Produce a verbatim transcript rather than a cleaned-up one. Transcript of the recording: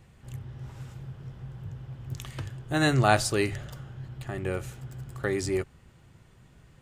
And then lastly, kind of crazy